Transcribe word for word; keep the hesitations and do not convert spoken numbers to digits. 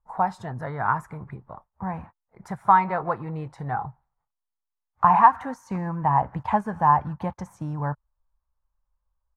questions are you asking people? Right. To find out what you need to know. I have to assume that because of that, you get to see where